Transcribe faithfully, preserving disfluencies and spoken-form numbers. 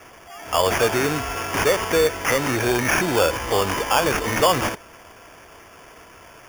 Außerdem Säfte, Handyhüllen, Schuhe und alles umsonst.